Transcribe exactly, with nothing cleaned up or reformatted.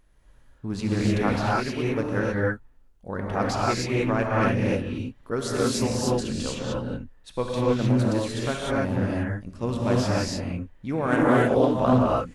who was either intoxicated with liquor or intoxicated by brandy, grossly insulted children, spoke to him in the most disrespectful manner, and closed by saying, "You are an old humbug.